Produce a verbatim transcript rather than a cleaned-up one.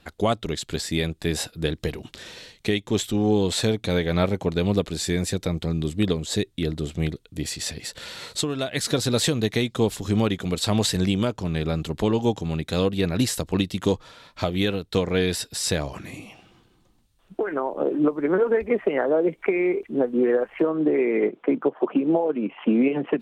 a cuatro expresidentes del Perú. Keiko estuvo cerca de ganar, recordemos, la presidencia tanto en el dos mil once y el dos mil dieciséis. Sobre la excarcelación de Keiko Fujimori conversamos en Lima con el antropólogo, comunicador y analista político Javier Torres Seaone. Bueno, lo primero que hay que señalar es que la liberación de Keiko Fujimori, si bien se